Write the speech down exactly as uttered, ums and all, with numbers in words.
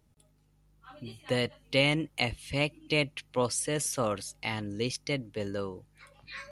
The ten affected processors are listed below.